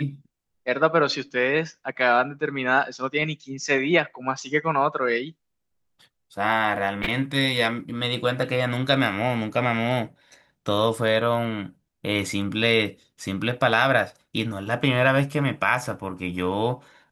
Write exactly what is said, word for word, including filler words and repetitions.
Verdad, pero si ustedes acaban de terminar, eso no tiene ni quince días, ¿cómo así que con otro, ey? O sea, realmente ya me di cuenta que ella nunca me amó, nunca me amó. Todo fueron eh, simples, simples palabras. Y no es la primera vez que me pasa, porque yo